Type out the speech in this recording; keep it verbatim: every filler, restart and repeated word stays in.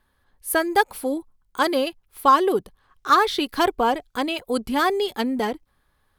સંદકફુ અને ફાલુત આ શિખર પર અને ઉદ્યાનની અંદર